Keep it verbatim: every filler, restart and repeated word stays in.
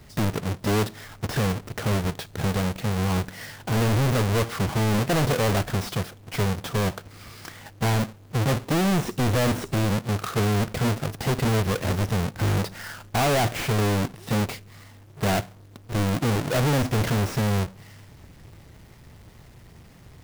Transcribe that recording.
that we did until the COVID pandemic came along. And then things like work from home, we'll get into all that kind of stuff during the talk. Um, but these events in Ukraine kind of have taken over everything, and I actually think that the, you know, everyone's been kind of saying,